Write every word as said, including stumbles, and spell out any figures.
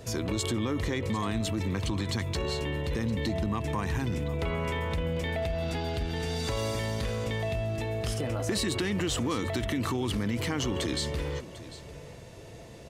The method was to locate mines with metal detectors, then dig them up by hand. This is dangerous work that can cause many casualties.